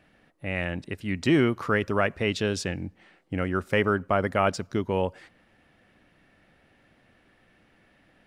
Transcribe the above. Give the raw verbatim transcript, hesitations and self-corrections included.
And if you do create the right pages and, you know, you're favored by the gods of Google,